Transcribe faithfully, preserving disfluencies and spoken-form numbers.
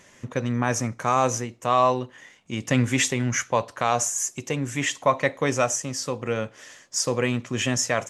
um bocadinho mais em casa e tal, e tenho visto aí uns podcasts e tenho visto qualquer coisa assim sobre, sobre a inteligência artificial